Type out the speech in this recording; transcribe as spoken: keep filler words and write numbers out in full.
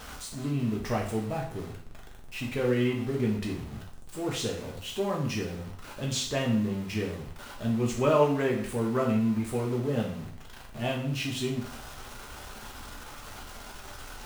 leaned a trifle backward. She carried brigantine, foresail, storm jib, and standing jib, and was well rigged for running before the wind, and she seemed